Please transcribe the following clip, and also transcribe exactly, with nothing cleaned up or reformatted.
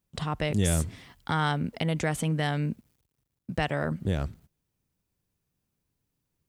topics yeah. um, and addressing them better. Yeah.